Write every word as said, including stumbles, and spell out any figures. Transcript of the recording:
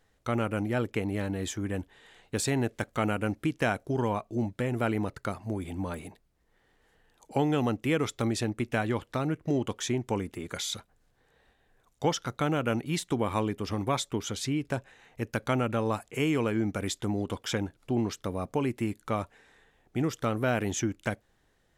Kanadan jälkeenjääneisyyden ja sen, että Kanadan pitää kuroa umpeen välimatka muihin maihin. Ongelman tiedostamisen pitää johtaa nyt muutoksiin politiikassa. Koska Kanadan istuva hallitus on vastuussa siitä, että Kanadalla ei ole ympäristömuutoksen tunnustavaa politiikkaa, minusta on väärin syyttää